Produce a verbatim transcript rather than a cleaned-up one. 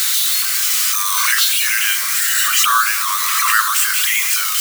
Executed. Starting on November fifteenth of